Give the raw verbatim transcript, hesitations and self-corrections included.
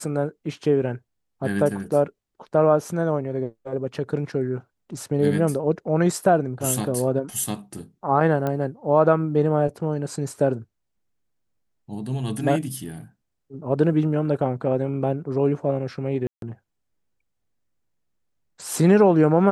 aslında iş çeviren. Evet, Hatta evet. Kurtlar Kurtlar Vadisi'nde de oynuyordu galiba, Çakır'ın çocuğu. İsmini bilmiyorum Evet. da o- onu isterdim kanka, o Pusat. adam. Pusat'tı. Aynen aynen. O adam benim hayatımı oynasın isterdim. O adamın adı Ben neydi ki ya? adını bilmiyorum da kanka, adamın ben rolü falan hoşuma gidiyor. Sinir oluyorum ama